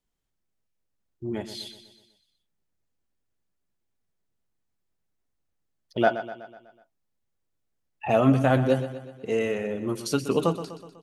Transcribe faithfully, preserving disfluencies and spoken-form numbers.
ماشي. لا. الحيوان بتاعك ده آه، من فصيلة القطط؟